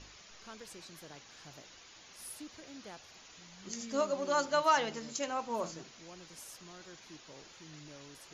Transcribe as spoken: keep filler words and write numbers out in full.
С кем буду разговаривать? Отвечай на вопросы.